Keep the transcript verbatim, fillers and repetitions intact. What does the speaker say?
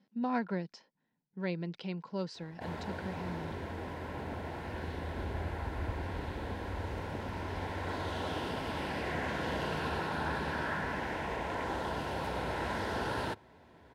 Margaret! Raymond came closer and took her hand.